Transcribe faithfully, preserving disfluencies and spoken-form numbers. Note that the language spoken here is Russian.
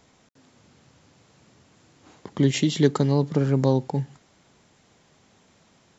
включи телеканал про рыбалку